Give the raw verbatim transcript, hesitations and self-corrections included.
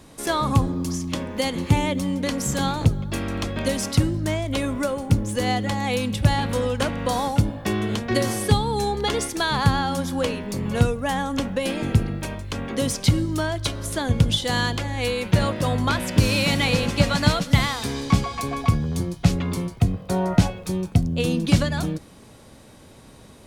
Songs that hadn't been sung. There's too many roads that I ain't traveled upon. There's so many smiles waiting around the bend. There's too much sunshine I ain't felt on my skin. I ain't giving up now. Ain't giving up.